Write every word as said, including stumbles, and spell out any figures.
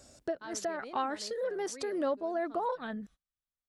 But Mister Arson and Mister Noble are gone.